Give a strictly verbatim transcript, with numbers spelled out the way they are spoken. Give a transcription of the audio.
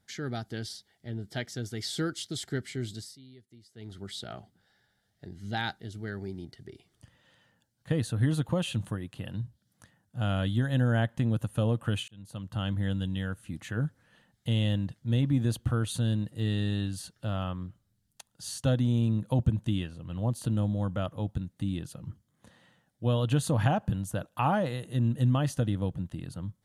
sure about this. And the text says they searched the scriptures to see if these things were so. And that is where we need to be. Okay, so here's a question for you, Ken. Uh, you're interacting with a fellow Christian sometime here in the near future, and maybe this person is um, studying open theism and wants to know more about open theism. Well, it just so happens that I, in, in my study of open theism,